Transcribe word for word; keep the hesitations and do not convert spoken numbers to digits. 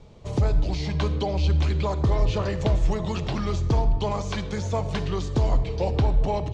Trop, je suis dedans, j'ai pris de la coche. J'arrive en fuego, je brûle le stop. Dans la cité, ça vide le stock. Hop hop hop.